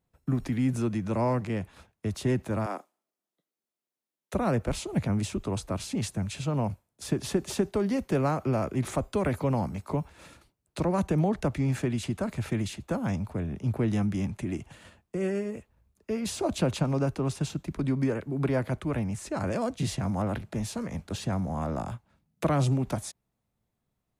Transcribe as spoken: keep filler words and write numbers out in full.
l'utilizzo di droghe, eccetera, tra le persone che hanno vissuto lo Star System. Ci sono, se, se, se togliete la, la, il fattore economico, trovate molta più infelicità che felicità in, quel, in quegli ambienti lì. E, e i social ci hanno dato lo stesso tipo di ubri- ubriacatura iniziale. Oggi siamo al ripensamento, siamo alla trasmutazione.